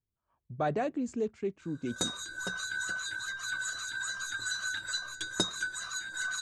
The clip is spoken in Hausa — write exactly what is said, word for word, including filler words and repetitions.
Badagry Slate Trade Route yake.